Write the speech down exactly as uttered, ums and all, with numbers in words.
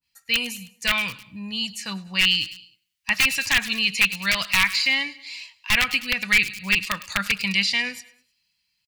things don't need to wait. I think sometimes we need to take real action. I don't think we have to wait, wait for perfect conditions.